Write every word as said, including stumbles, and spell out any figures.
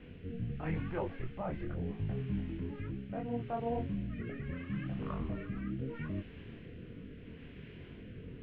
I built a bicycle. Pedal, pedal.